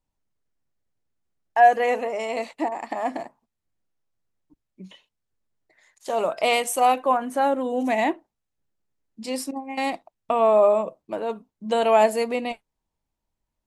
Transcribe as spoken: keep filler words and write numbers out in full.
अरे रे चलो, ऐसा कौन सा रूम है जिसमें अ, मतलब दरवाजे भी नहीं,